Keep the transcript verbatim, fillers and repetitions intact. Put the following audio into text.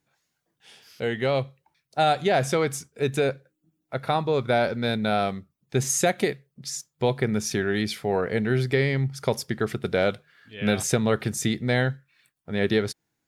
There you go. Uh, yeah, so it's it's a, a combo of that. And then um, the second book in the series for Ender's Game is called Speaker for the Dead. Yeah. And then a similar conceit in there. And the idea of